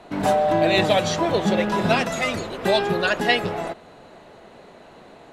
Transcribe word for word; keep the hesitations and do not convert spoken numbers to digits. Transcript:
And it is on swivel, so they cannot tangle. The dogs will not tangle.